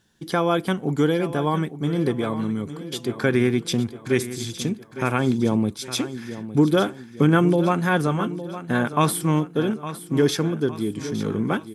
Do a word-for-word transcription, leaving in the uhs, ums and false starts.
zeka varken o göreve devam etmenin de bir anlamı yok. İşte kariyer için, prestij için, herhangi bir amaç için. Burada önemli olan her zaman e, astronotların yaşamıdır diye düşünüyorum ben.